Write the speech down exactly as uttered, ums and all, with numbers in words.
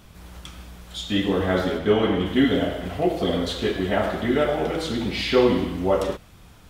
Stiegler has the ability to do that, and hopefully on this kit we have to do that a little bit so we can show you what